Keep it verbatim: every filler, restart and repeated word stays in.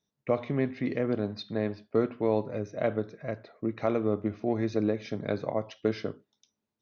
Documentary evidence names Bertwald as abbot at Reculver before his election as archbishop.